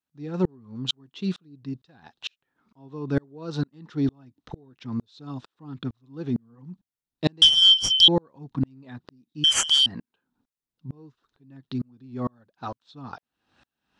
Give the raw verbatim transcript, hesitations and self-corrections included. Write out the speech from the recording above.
The other rooms were chiefly detached, although there was an entry-like porch on the south front of the living room and a door opening at the east end, both connecting with the yard outside.